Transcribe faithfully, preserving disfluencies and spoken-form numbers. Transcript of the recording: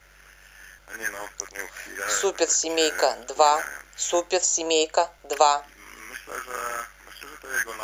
Супер семейка два. Супер семейка два.